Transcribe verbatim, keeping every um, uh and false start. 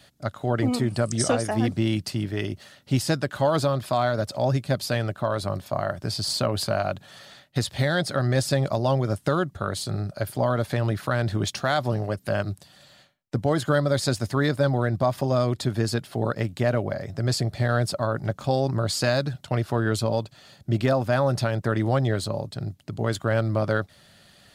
according mm, to W I V B so T V. He said the car's on fire. That's all he kept saying, the car's on fire. This is so sad. His parents are missing, along with a third person, a Florida family friend who was traveling with them. The boy's grandmother says the three of them were in Buffalo to visit for a getaway. The missing parents are Nicole Merced, twenty-four years old, Miguel Valentine, thirty-one years old. And the boy's grandmother